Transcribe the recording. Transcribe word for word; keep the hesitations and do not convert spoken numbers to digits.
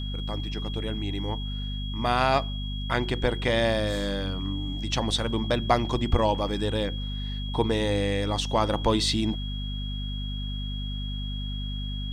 per tanti giocatori al minimo, ma anche perché diciamo sarebbe un bel banco di prova vedere come la squadra poi si